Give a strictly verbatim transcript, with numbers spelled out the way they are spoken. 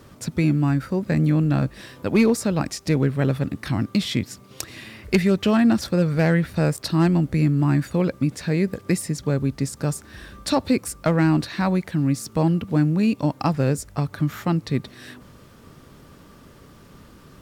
to being mindful, then you'll know that we also like to deal with relevant and current issues. If you're joining us for the very first time on Being Mindful, let me tell you that this is where we discuss topics around how we can respond when we or others are confronted